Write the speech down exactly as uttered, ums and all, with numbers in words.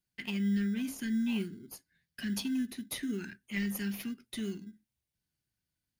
in recent news, continue to tour as a folk duo.